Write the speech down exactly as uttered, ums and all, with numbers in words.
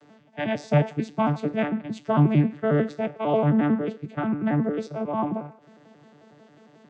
and as such we sponsor them and strongly encourage that all our members become members of AMBA.